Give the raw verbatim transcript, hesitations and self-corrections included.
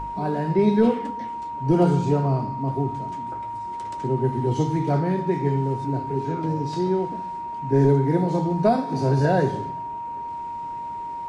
al anhelo de una sociedad más, más justa. Creo que filosóficamente, que los, la expresión de deseo de lo que queremos apuntar es a veces a eso.